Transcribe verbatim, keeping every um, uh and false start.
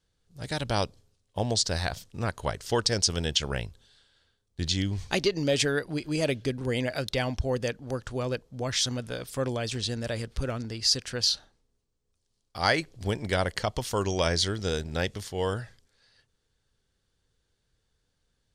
I got about almost a half, not quite, four-tenths of an inch of rain. Did you? I didn't measure. We we had a good rain, a downpour that worked well. That washed some of the fertilizers in that I had put on the citrus. I went and got a cup of fertilizer the night before.